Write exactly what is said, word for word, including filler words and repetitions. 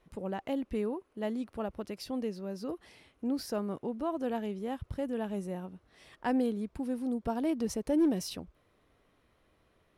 Pour la L P O, la Ligue pour la protection des oiseaux, nous sommes au bord de la rivière, près de la réserve. Amélie, pouvez-vous nous parler de cette animation ?